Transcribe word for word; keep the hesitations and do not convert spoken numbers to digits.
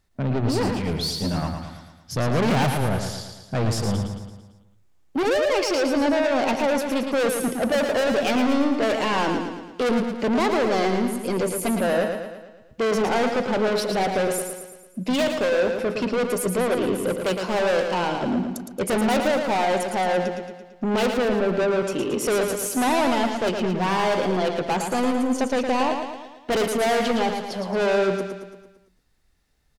Gonna give you some juice, you know. So what do you have for us? How you feeling? The other one actually is another one I thought was pretty cool. It's both old and new, but um, in the Netherlands in December, there's an article published about this vehicle for people with disabilities. They call it, um, it's a microcar, it's called micromobility. So it's small enough they can ride in like the bus lanes and stuff like that, but it's large enough to hold